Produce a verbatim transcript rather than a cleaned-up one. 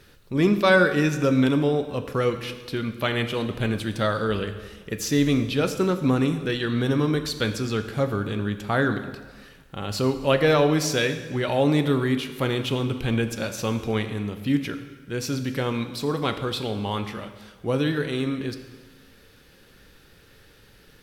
LeanFire is the minimal approach to financial independence retire early. It's saving just enough money that your minimum expenses are covered in retirement. Uh, so like I always say, we all need to reach financial independence at some point in the future. This has become sort of my personal mantra. Whether your aim is